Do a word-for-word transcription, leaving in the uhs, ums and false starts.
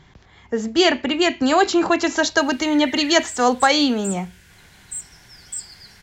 Сбер, привет, мне очень хочется, чтобы ты меня приветствовал по имени.